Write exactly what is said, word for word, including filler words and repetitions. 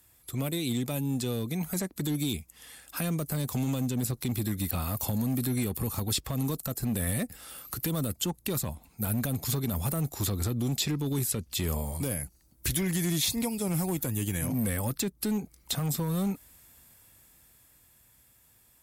두 마리의 일반적인 회색 비둘기, 하얀 바탕에 검은 반점이 섞인 비둘기가 검은 비둘기 옆으로 가고 싶어하는 것 같은데 그때마다 쫓겨서 난간 구석이나 화단 구석에서 눈치를 보고 있었지요. 네, 비둘기들이 신경전을 하고 있다는 얘기네요. 네, 어쨌든 장소는